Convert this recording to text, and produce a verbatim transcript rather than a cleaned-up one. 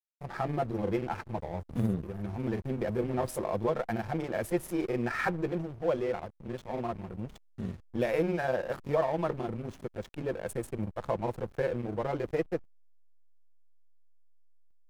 محمد وما بين احمد عاطف، يعني هم الاثنين بيقدموا نفس الادوار. انا همي الاساسي ان حد منهم هو اللي يلعب مش عمر مرموش، لان اختيار عمر مرموش في التشكيل الاساسي لمنتخب مصر في المباراه اللي فاتت